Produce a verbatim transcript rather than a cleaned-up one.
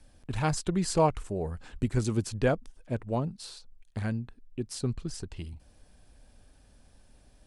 It has to be sought for because of its depth at once and its simplicity.